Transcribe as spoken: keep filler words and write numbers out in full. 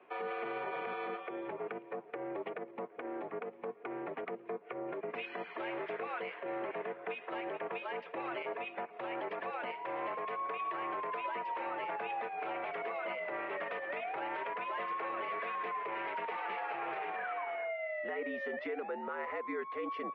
Ladies and gentlemen, may I have your attention,